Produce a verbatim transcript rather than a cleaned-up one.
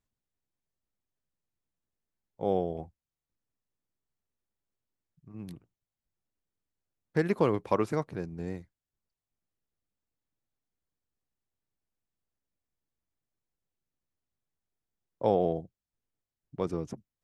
어, 음, 펠리컨을 바로 생각해냈네. 어, 어, 맞아, 맞아.